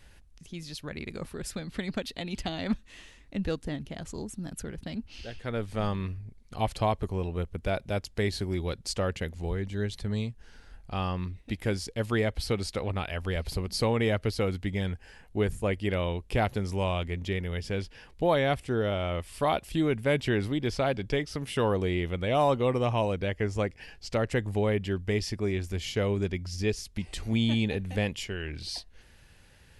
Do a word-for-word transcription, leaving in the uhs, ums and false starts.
he's just ready to go for a swim pretty much any time and build sandcastles and that sort of thing. That kind of um, off topic a little bit, but that that's basically what Star Trek Voyager is to me. Um, because every episode of Star, well, not every episode, but so many episodes begin with, like, you know, Captain's log, and Janeway says, boy, after a fraught few adventures, we decide to take some shore leave, and they all go to the holodeck. It's like Star Trek Voyager basically is the show that exists between adventures.